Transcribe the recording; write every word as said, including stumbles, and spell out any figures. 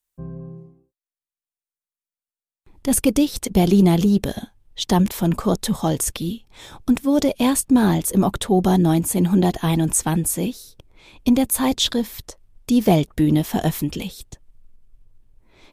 Das Gedicht »Berliner Liebe« stammt von Kurt Tucholsky und wurde erstmals im Oktober neunzehnhunderteinundzwanzig in der Zeitschrift Die Weltbühne veröffentlicht.